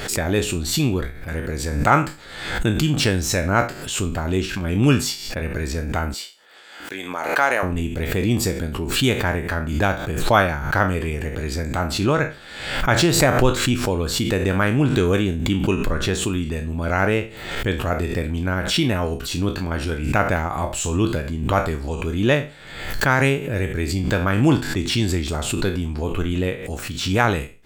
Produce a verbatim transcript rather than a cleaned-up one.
este ales un singur reprezentant, în timp ce în Senat sunt aleși mai mulți reprezentanți. Prin marcarea unei preferințe pentru fiecare candidat pe foaia Camerei Reprezentanților, acestea pot fi folosite de mai multe ori în timpul procesului de numărare pentru a determina cine a obținut majoritatea absolută din toate voturile, care reprezintă mai mult de cincizeci la sută din voturile oficiale.